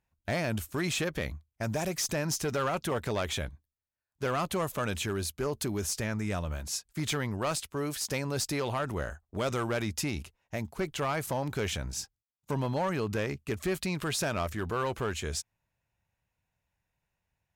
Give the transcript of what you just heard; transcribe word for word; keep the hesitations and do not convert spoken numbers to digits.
And free shipping, and that extends to their outdoor collection. Their outdoor furniture is built to withstand the elements, featuring rust-proof stainless steel hardware, weather-ready teak, and quick-dry foam cushions. For Memorial Day, get fifteen percent off your Burrow purchase